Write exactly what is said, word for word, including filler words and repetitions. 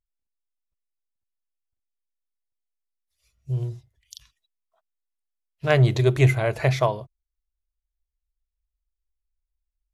嗯，那你这个变数还是太少了。